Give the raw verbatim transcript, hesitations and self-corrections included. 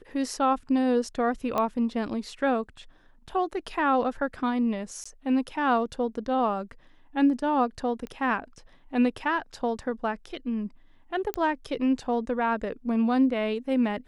whose soft nose Dorothy often gently stroked, told the cow of her kindness, and the cow told the dog, and the dog told the cat, and the cat told her black kitten, and the black kitten told the rabbit when one day they met